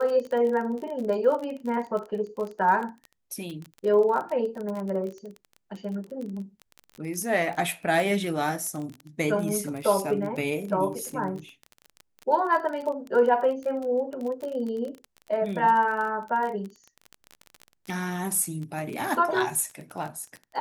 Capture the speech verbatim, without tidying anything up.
E a cidade lá é muito linda. E eu vi, né, as fotos que eles postaram. Sim. Eu amei também a Grécia. Achei muito lindo. Pois é, as praias de lá são belíssimas, top, sabe? Né? Belíssimas. Um lugar também que eu já pensei muito, muito em ir é hum. pra Paris. Ah, sim, Paris. Ah, Só clássica, que... clássica.